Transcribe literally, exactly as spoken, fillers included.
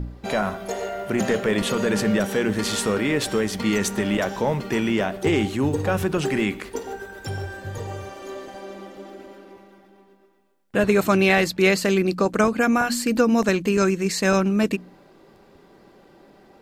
Βρείτε περισσότερες ενδιαφέρουσες ιστορίες στο sbs.com.au κάθετος Greek. Ραδιοφωνία ες μπι ες ελληνικό πρόγραμμα, σύντομο δελτίο ειδήσεων με την